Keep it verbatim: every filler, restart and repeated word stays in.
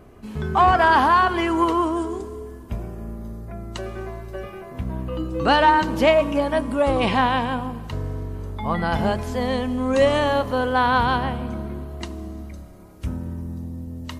or to Hollywood, but I'm taking a Greyhound on the Hudson River line.